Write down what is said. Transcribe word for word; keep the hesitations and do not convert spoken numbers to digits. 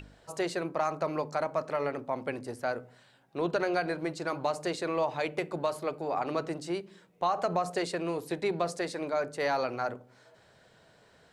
Station ప్రాంతంలో కరపత్రాలను పంపిణీ చేశారు. నూతనంగా నిర్మించిన బస్ స్టేషన్లో హైటెక్ బస్సులకు అనుమతించి పాత బస్ స్టేషన్ను సిటీ బస్ స్టేషన్గా చేయాలన్నారు.